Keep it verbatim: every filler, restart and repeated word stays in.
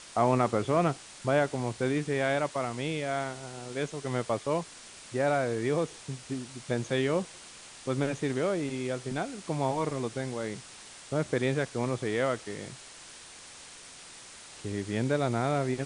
a una persona. Vaya, como usted dice, ya era para mí, ya eso que me pasó, ya era de Dios, pensé yo, pues me sirvió y al final como ahorro lo tengo ahí. Son experiencias que uno se lleva que, que bien de la nada, bien